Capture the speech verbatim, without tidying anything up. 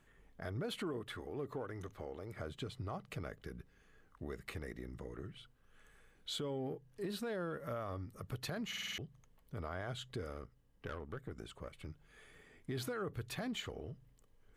And Mister O'Toole, according to polling, has just not connected with Canadian voters. So is there um, a potential, and I asked uh, Darrell Bricker this question, is there a potential